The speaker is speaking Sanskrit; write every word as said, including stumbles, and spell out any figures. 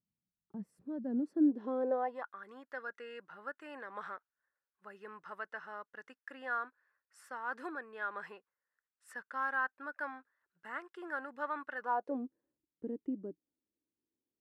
अस्मदनुसन्धानाय आनीतवते भवते नमः। वयं भवतः प्रतिक्रियां साधु मन्यामहे। सकारात्मकं ब्याङ्किङ्ग् अनुभवं प्रदातुं प्रतिबद्ध